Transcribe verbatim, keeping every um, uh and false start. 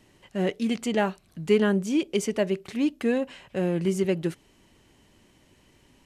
Euh, il était là dès lundi et c'est avec lui que euh, les évêques de